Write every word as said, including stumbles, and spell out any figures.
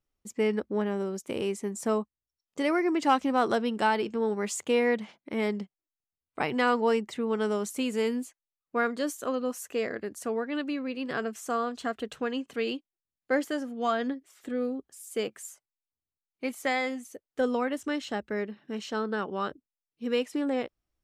It's been one of those days. And so today we're going to be talking about loving God even when we're scared. And right now I'm going through one of those seasons where I'm just a little scared. And so we're going to be reading out of Psalm chapter twenty-three, verses one through six. It says, "The Lord is my shepherd, I shall not want. He makes me lay